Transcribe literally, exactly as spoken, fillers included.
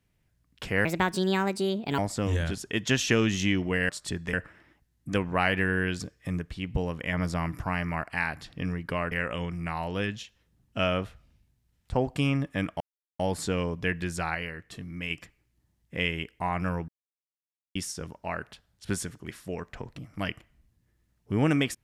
cares about genealogy, and also yeah. just it just shows you where to their the writers and the people of Amazon Prime are at in regard to their own knowledge of Tolkien, and also their desire to make a honorable piece of art specifically for Tolkien. Like, we want to make